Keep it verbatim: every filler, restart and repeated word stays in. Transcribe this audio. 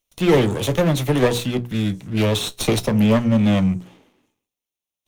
De er jo, og så kan man selvfølgelig godt sige, at vi, vi også tester mere, men øhm,